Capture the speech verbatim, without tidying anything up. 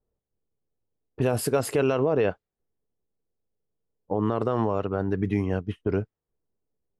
Plastik askerler var ya. Onlardan var bende bir dünya bir sürü.